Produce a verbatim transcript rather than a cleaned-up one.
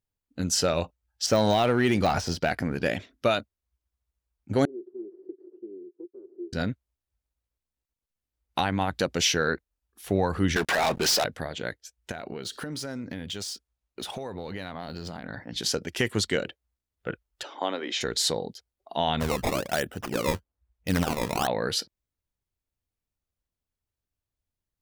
And so selling a lot of reading glasses back in the day. But going to the twenty sixteen season, I mocked up a shirt for Hoosier Proud, this side project that was crimson, and it just it was horrible. Again, I'm not a designer. It just said the kick was good, but a ton of these shirts sold on a website I had put together in a matter of hours.